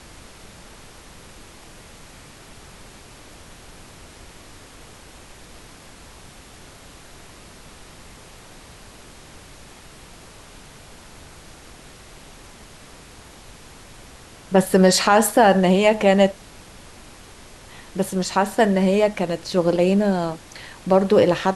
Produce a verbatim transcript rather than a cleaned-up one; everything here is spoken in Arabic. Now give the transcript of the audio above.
بس مش حاسة ان هي كانت بس مش حاسة ان هي كانت شغلانة برضو الى حد